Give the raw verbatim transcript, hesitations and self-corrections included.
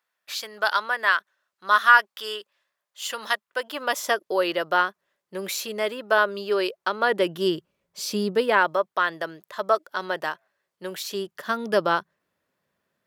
ꯁꯤꯟꯕ ꯑꯃꯅ ꯃꯍꯥꯛꯀꯤ ꯁꯨꯝꯍꯠꯄꯒꯤ ꯃꯁꯛ ꯑꯣꯏꯔꯕ ꯅꯨꯡꯁꯤꯅꯔꯤꯕ ꯃꯤꯑꯣꯏ ꯑꯃꯗꯒꯤ ꯁꯤꯕ ꯌꯥꯕ ꯄꯥꯟꯗꯝ ꯊꯕꯛ ꯑꯃꯗ ꯅꯨꯡꯁꯤ ꯈꯪꯗꯕ